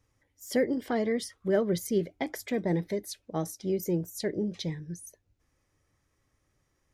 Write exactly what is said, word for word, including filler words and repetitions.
Certain fighters will receive extra benefits whilst using certain gems.